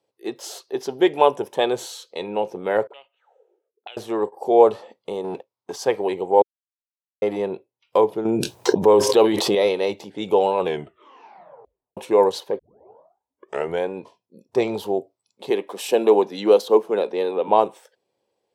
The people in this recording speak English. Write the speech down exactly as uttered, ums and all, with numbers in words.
it's it's a big month of tennis in North America. As we record in the second week of August, Canadian Open, both W T A and A T P going on in Montreal, respectively. And then things will hit a crescendo with the U S Open at the end of the month.